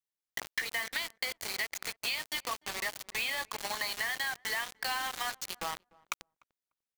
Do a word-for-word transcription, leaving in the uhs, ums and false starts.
Finalmente se irá extinguiendo y concluirá su vida como una enana blanca masiva.